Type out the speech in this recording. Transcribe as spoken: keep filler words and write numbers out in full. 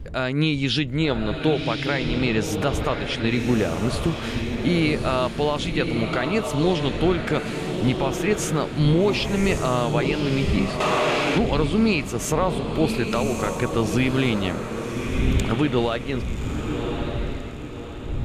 не ежедневно, то, по крайней мере, с достаточной регулярностью. И а, положить этому конец можно только непосредственно мощными а, военными действиями. Ну, разумеется, сразу после того, как это заявление выдало агентство